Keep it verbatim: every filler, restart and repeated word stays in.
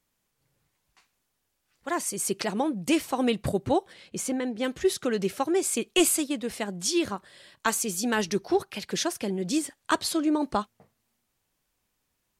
Voilà, c'est, c'est clairement déformer le propos, et c'est même bien plus que le déformer, c'est essayer de faire dire à ces images de cours quelque chose qu'elles ne disent absolument pas.